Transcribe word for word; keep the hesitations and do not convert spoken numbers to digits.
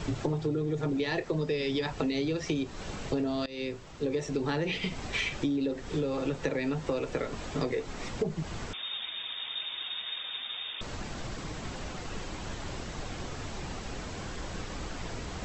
cómo es tu núcleo familiar, cómo te llevas con ellos y, bueno, eh, lo que hace tu madre y lo, lo, los terrenos, todos los terrenos. Ok.